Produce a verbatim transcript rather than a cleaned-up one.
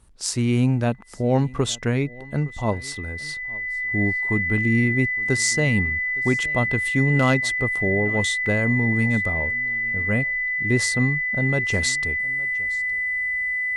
seeing that form prostrate and pulseless, who could believe it the same which but a few nights before was there moving about, erect, lissom, and majestic?